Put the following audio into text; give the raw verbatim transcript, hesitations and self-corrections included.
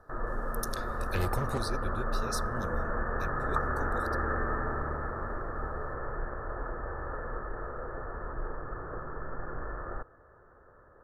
Elle est composée de deux pièces minimum, elle peut en comporter.